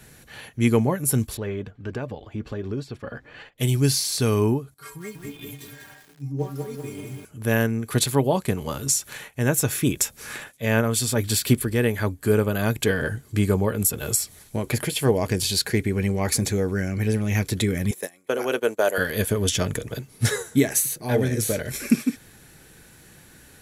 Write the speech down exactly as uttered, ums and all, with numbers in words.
Viggo Mortensen played the devil. He played Lucifer. And he was so creepy. More creepy than Christopher Walken was. And that's a feat. And I was just like, just keep forgetting how good of an actor Viggo Mortensen is. Well, because Christopher Walken's just creepy when he walks into a room. He doesn't really have to do anything. But it would have been better if it was John Goodman. Yes, always. Everything's better.